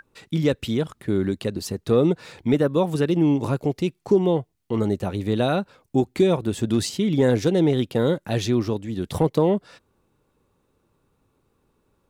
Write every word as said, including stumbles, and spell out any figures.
Il y a pire que le cas de cet homme, mais d'abord vous allez nous raconter comment on en est arrivé là. Au cœur de ce dossier, il y a un jeune Américain, âgé aujourd'hui de trente ans.